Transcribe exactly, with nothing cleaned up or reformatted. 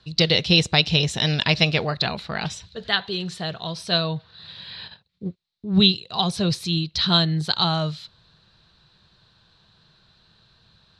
We did it case by case, and I think it worked out for us. But that being said, also, we also see tons of